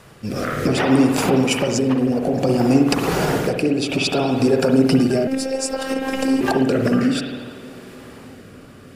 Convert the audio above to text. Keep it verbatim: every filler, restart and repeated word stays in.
Nós também fomos fazendo um acompanhamento daqueles que estão diretamente ligados a essa rede de contrabandistas.